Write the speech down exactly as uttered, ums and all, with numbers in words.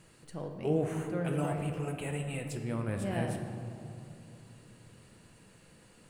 told me. Oh, a lot of people are getting it, to be honest. Yeah.